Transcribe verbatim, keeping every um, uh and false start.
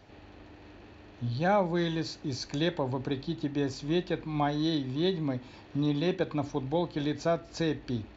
Я вылез из склепа, вопреки тебе светят моей ведьмы, не лепят на футболке лица цепи.